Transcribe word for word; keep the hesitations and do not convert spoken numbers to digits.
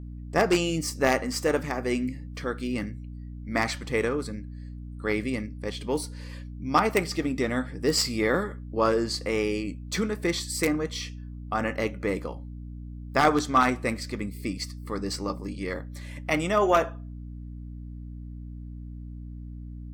That means that instead of having turkey and mashed potatoes and gravy and vegetables, my Thanksgiving dinner this year was a tuna fish sandwich on an egg bagel. That was my Thanksgiving feast for this lovely year. And you know what?